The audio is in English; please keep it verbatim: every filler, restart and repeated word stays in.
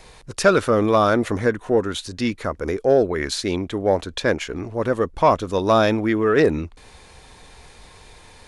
The telephone line from headquarters to D Company always seemed to want attention, whatever part of the line we were in.